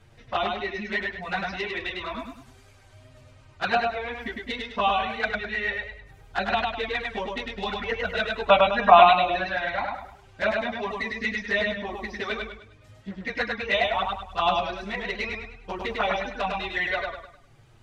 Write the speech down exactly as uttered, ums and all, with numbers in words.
Five KG wait होना चाहिए minimum. अगर आपके में फिफ्टी फोर या मेरे अगर आपके में फोर्टी फोर भी है तब आपको कवर से बाहर निकल जाएगा। अगर आपके में फोर्टी सिक्स है, फोर्टी सेवन, फिफ्टी तक भी है आप पास में, लेकिन फोर्टी फाइव से कम नहीं वेट आप